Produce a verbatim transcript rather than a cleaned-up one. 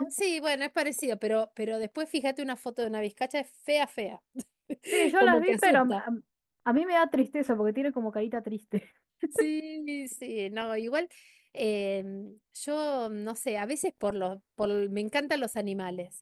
Sí, bueno, es parecido, pero, pero después fíjate una foto de una vizcacha, es fea, fea. Sí, yo las Como que vi, pero a, asusta. a mí me da tristeza porque tiene como carita triste. Sí, sí, no, igual em, yo no sé, a veces por los, por, me encantan los animales.